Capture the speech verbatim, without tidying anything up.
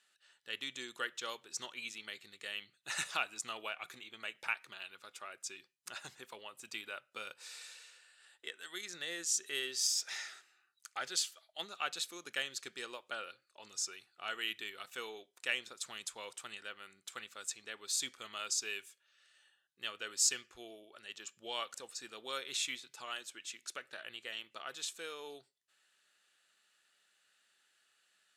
They do do a great job. It's not easy making the game. There's no way I couldn't even make Pac-Man if I tried to, if I wanted to do that. But yeah, the reason is is I just on the, I just feel the games could be a lot better. Honestly, I really do. I feel games like twenty twelve, twenty eleven, twenty thirteen, they were super immersive. You know, they were simple and they just worked. Obviously, there were issues at times, which you expect at any game. But I just feel